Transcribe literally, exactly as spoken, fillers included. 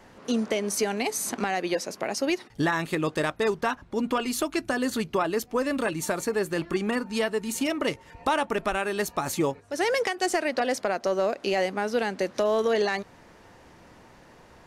intenciones maravillosas para su vida. La angeloterapeuta puntualizó que tales rituales pueden realizarse desde el primer día de diciembre para preparar el espacio. Pues a mí me encanta hacer rituales para todo y además durante todo el año.